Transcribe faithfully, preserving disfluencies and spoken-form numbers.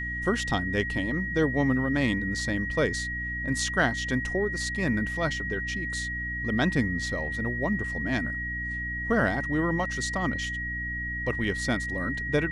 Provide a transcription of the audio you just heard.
First time they came, their woman remained in the same place, and scratched and tore the skin and flesh of their cheeks, lamenting themselves in a wonderful manner. Whereat we were much astonished. But we have since learnt that it